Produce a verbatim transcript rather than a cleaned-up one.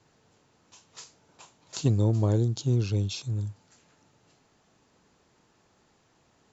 кино маленькие женщины